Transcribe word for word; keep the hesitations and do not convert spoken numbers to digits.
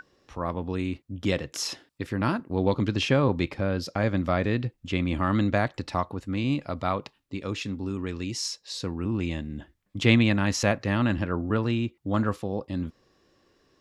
probably get it. If you're not, well, welcome to the show, because I have invited Jamie Harmon back to talk with me about the Ocean Blue release, Cerulean. Jamie and I sat down and had a really wonderful and